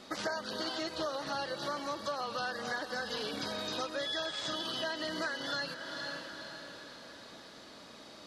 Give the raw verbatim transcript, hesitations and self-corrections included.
وقتی که تو حرفمو باور نداری، تو به جز سوختن من مگه